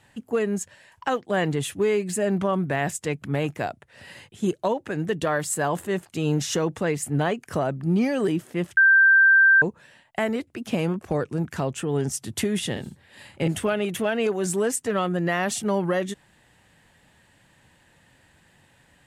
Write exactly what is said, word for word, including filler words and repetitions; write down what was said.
sequins, outlandish wigs, and bombastic makeup. He opened the Darcel fifteen Showplace nightclub nearly fifty years ago, and it became a Portland cultural institution. In twenty twenty, it was listed on the National Register